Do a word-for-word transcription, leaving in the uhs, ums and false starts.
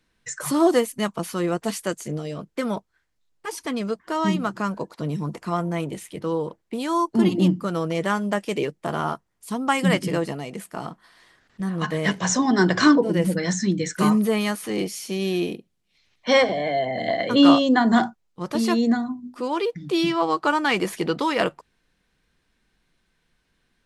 ですか？そうですね。やっぱそういう私たちのよう。でも、確かに物価は今うん。韓国と日本って変わんないんですけど、美容クリニッうんうん。クの値段だけで言ったらさんばいぐらい違うんうん。うじゃないですか。なのあ、やっで、ぱそうなんだ。韓国の方そうです。が安いんですか？全然安いし、へえ、なんかいいな、な、私はいいな。クオリうんうん。ティはわからないですけど、どうやら